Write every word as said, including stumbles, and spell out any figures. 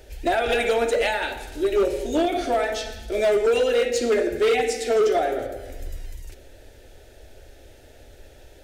Now we're going to go into abs. We're going to do a floor crunch, and we're going to roll it into an advanced toe driver.